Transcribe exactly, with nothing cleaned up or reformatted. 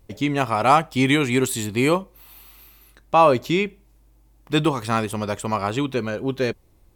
Εκεί μια χαρά, κυρίως γύρω στις δύο. Πάω εκεί, δεν το είχα ξαναδεί στο μεταξύ το μαγαζί, ούτε, ούτε